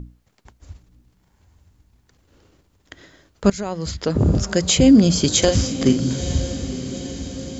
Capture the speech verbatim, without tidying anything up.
пожалуйста скачай мне сейчас стыдно